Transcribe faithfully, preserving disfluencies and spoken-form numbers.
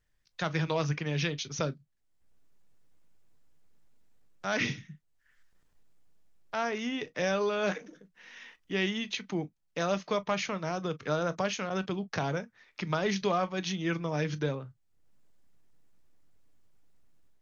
cavernosa que nem a gente, sabe? Aí, aí ela. E aí, tipo, ela ficou apaixonada. Ela era apaixonada pelo cara que mais doava dinheiro na live dela.